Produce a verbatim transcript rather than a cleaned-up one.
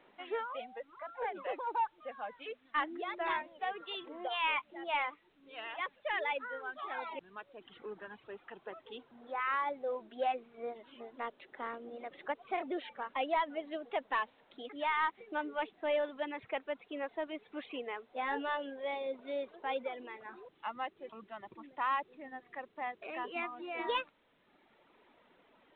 Dzień bez skarpetek. Przechodzi? A ja tam cały dzień nie, nie. Nie? Ja wczoraj byłam cały dzień. Macie jakieś ulubione swoje skarpetki? Ja lubię z znaczkami, na przykład serduszka. A ja żółte paski. Ja mam właśnie swoje ulubione skarpetki na sobie z Pushinem. Ja mam z Spidermana. A macie ulubione postacie na skarpetkach? Ja wiem.